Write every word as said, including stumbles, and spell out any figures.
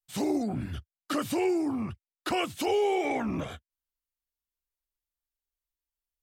Cthulhu! Cthulhu! Cthulhu!